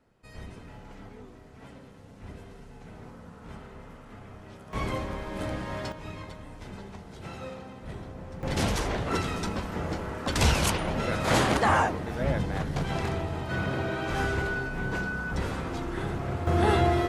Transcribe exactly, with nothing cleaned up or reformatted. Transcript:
Di ba yan, man?